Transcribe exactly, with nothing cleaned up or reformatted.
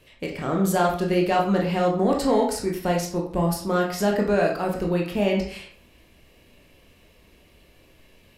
It comes after the government held more talks with Facebook boss Mark Zuckerberg over the weekend.